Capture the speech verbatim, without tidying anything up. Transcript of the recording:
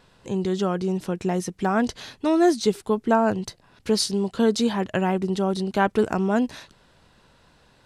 Indo-Georgian fertilizer plant known as Jifco plant. President Mukherjee had arrived in Georgian capital Amman